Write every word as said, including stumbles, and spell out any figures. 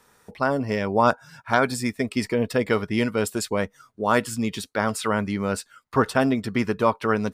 plan here? Why? How does he think he's going to take over the universe this way? Why doesn't he just bounce around the universe pretending to be the Doctor in the